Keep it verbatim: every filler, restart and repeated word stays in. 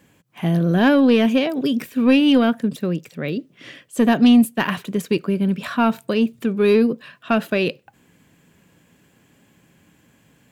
Hello, we are here, week three. Welcome to week three. So that means that after this week, we're going to be halfway through, halfway